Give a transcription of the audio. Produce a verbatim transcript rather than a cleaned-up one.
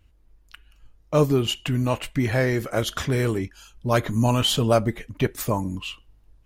Others do not behave as clearly, like monosyllabic diphthongs.